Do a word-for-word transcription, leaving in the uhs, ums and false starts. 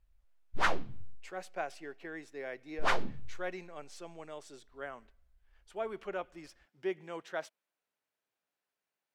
Trespass here carries the idea of treading on someone else's ground. That's why we put up these big no trespass